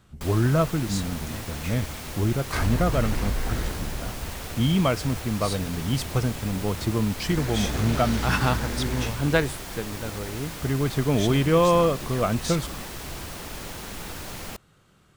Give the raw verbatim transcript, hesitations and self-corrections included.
몰락을 있는 거기 때문에 오히려 단일화 가능성을 높아졌습니다. 이 말씀을 드린 바가 있는데 이십 퍼센트는 뭐 지금 추이로 보면 공감 아, 지금 한 자리 숫자입니다 거의. 그리고 지금 오히려 그 안철수